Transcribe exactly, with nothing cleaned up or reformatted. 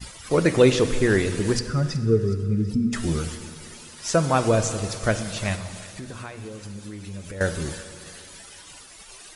For the glacial period, the Wisconsin River made a detour somewhat west of its present channel through the high hills in the region of Baraboo.